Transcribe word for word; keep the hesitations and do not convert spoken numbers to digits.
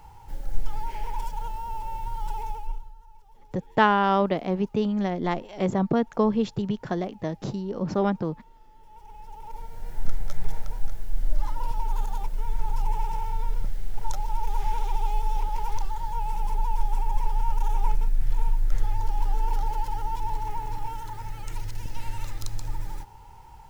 the tile, the everything, like like example go H_D_B collect the key also want to